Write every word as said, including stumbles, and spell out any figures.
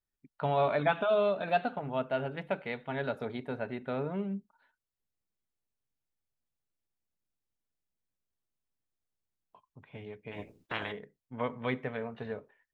Como el gato, el gato con botas, ¿has visto que pone los ojitos así todos? Mm, ok, ok, dale, vo- voy y te pregunto yo.